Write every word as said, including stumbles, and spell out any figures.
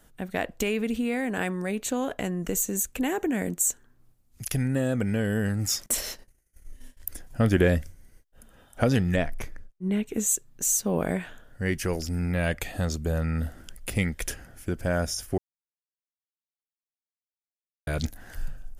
I've got David here, and I'm Rachel, and this is Cannabinerds. Cannabinerds. How's your day? How's your neck? Neck is sore. Rachel's neck has been kinked for the past four.